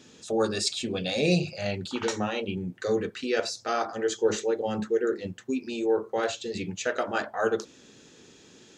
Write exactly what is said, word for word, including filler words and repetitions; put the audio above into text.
for this Q and A. And keep in mind, you can go to pfspot underscore Schlegel on Twitter and tweet me your questions. You can check out my article